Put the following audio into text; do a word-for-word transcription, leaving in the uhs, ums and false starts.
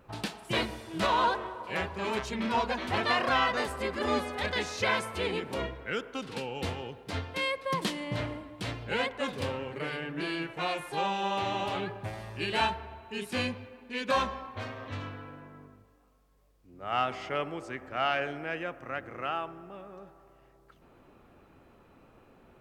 Но это очень много, это радость и грусть, это счастье и боль. Это до, это ре, это до, ре, ми, фа, соль. И ля, и си, и до. Наша музыкальная программа